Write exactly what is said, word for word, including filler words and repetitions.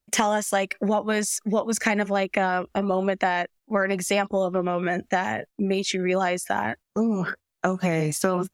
tell us like what was what was kind of like a, a moment that, or an example of a moment that made you realize that? Ooh, okay. So